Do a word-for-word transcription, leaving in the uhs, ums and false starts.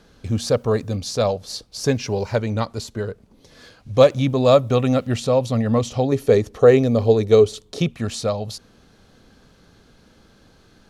who separate themselves, sensual, having not the Spirit. But ye beloved, building up yourselves on your most holy faith, praying in the Holy Ghost, keep yourselves